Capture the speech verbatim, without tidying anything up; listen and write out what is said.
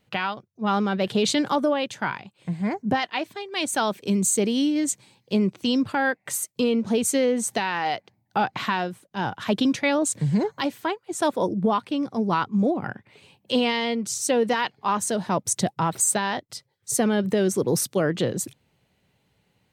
out while I'm on vacation, although I try. Mm-hmm. But I find myself in cities, in theme parks, in places that uh, have uh, hiking trails. Mm-hmm. I find myself walking a lot more. And so that also helps to offset some of those little splurges.